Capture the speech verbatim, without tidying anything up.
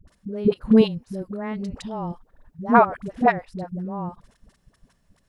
Lady Queen, so grand and tall, thou art the fairest of them all.